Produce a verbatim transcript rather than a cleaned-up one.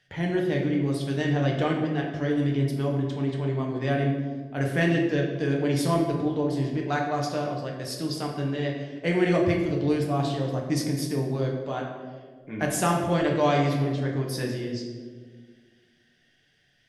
Penrith, how good he was for them, how they don't win that prelim against Melbourne in twenty twenty-one without him. I defended the, the when he signed with the Bulldogs, he was a bit lackluster. I was like, there's still something there. Even when he got picked for the Blues last year, I was like, this can still work. But mm. at some point, a guy is what his record says he is.